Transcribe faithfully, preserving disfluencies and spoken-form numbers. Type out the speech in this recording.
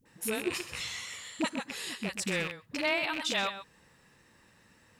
That's true. Today on the show...